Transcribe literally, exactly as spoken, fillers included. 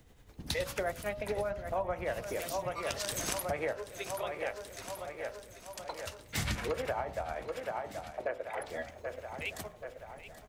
This direction, I think it was. Over here, let's here. Over here. Right here. Over here. Over here. Over here. Where did I die? Where did I die? That's what I hear. That's what I hear.